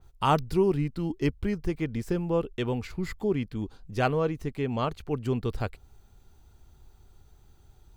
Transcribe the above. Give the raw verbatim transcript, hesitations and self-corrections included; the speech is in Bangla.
আর্দ্র ঋতু এপ্রিল থেকে ডিসেম্বর এবং শুষ্ক ঋতু জানুয়ারী থেকে মার্চ পর্যন্ত থাকে।